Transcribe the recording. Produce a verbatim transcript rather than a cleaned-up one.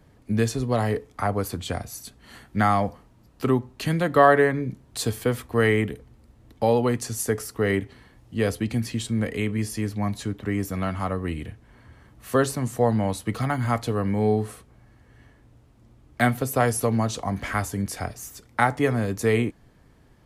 This is what I, I would suggest. Now, through kindergarten to fifth grade, all the way to sixth grade, yes, we can teach them the A B Cs, one, two, threes, and learn how to read. First and foremost, we kind of have to remove, emphasize so much on passing tests. At the end of the day,